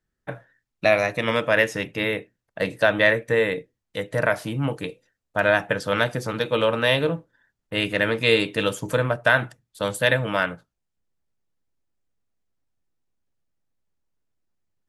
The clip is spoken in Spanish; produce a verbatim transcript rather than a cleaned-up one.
La verdad es que no me parece que hay que cambiar este, este racismo que para las personas que son de color negro, eh, créeme que, que lo sufren bastante. Son seres humanos.